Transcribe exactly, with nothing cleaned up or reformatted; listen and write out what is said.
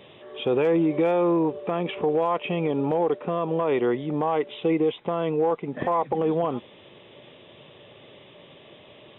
So there you go. Thanks for watching, and more to come later. You might see this thing working properly one